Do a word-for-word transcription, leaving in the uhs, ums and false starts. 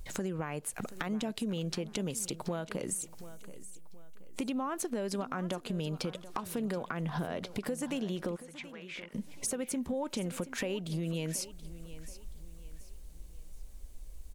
for the rights of undocumented domestic workers. The demands of those who are undocumented often go unheard because of their legal situation, so it's important for trade unions